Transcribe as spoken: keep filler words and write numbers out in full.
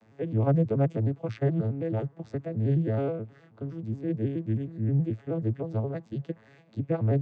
Il y aura des tomates l'année prochaine, mais là, pour cette année, il y a, comme je vous disais, des, des légumes, des fleurs, des plantes aromatiques qui permettent